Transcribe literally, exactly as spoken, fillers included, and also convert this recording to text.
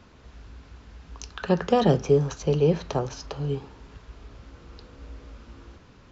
когда родился лев толстой